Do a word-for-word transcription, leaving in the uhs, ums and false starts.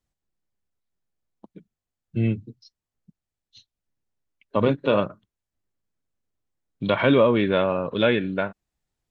مم. طب انت، ده حلو قوي، ده قليل ده.